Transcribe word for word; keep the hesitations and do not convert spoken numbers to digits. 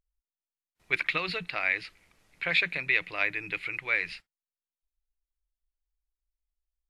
With closer ties, pressure can be applied in different ways.